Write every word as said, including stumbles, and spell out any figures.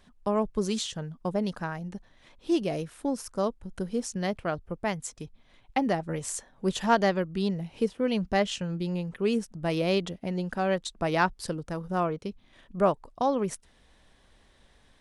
or opposition of any kind, he gave full scope to his natural propensity, and avarice, which had ever been his ruling passion, being increased by age and encouraged by absolute authority, broke all restraint.